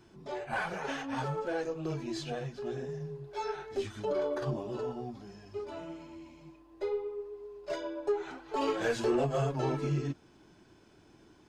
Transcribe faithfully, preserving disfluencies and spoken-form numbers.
I'm afraid of lucky strikes when you can come home with me. As well as my mortgage.